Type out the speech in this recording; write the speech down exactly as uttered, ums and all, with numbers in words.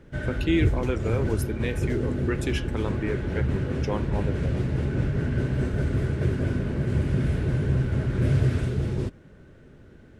Fakir Oliver was the nephew of British Columbia Premier John Oliver.